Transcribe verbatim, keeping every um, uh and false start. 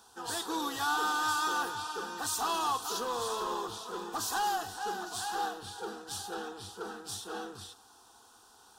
بگوید حساب شد حسین.